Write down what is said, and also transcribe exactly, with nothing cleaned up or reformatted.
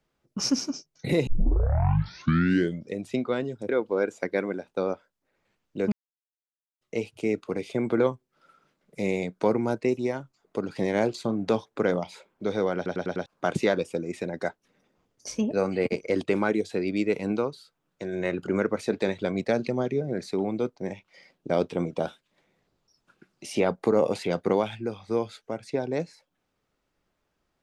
Sí, en, en cinco años espero poder sacármelas todas. Lo que es que, por ejemplo, eh, por materia, por lo general son dos pruebas, dos evaluaciones parciales se le dicen acá, sí. Donde el temario se divide en dos. En el primer parcial tenés la mitad del temario, en el segundo tenés la otra mitad. Si, apro si aprobás los dos parciales,